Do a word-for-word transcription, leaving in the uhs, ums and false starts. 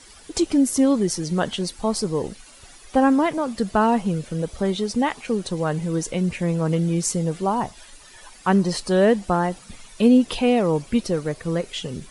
to conceal this as much as possible, that I might not debar him from the pleasures natural to one who is entering on a new scene of life, undisturbed by any care or bitter recollection.